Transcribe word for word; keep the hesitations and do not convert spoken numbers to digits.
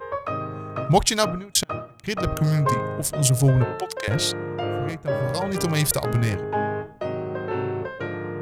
Mocht je nou benieuwd zijn naar de GitLab community of onze volgende podcast, vergeet dan vooral niet om even te abonneren.